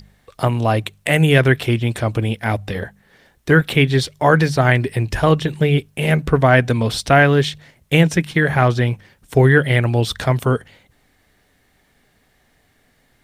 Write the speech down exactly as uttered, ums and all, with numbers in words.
unlike any other caging company out there. Their cages are designed intelligently and provide the most stylish and secure housing for your animal's comfort